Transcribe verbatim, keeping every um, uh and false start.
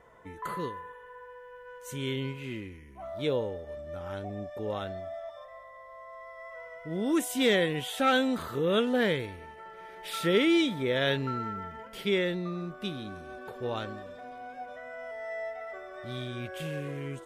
旅客今日又难关。无限山河泪，谁言天地宽？已知